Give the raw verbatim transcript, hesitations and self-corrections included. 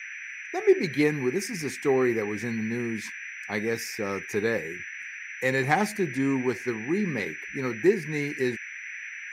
Let me begin with, this is a story that was in the news, I guess, uh, today, and it has to do with the remake. You know, Disney is